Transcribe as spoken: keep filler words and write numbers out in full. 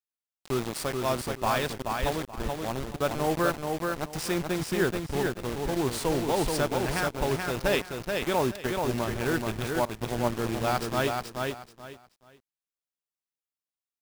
There's a psychological bias with bias, the public, public wanting to bet over and over. Not the same things here. The total is so low, seven and a half. Public says, hey, hey, get all these great home run hitters. They just walked the home run derby last night.